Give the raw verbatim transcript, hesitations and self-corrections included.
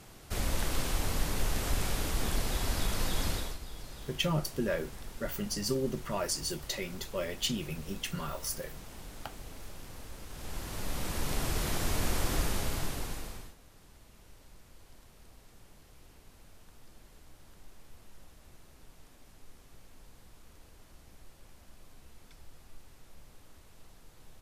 The chart below references all the prizes obtained by achieving each milestone.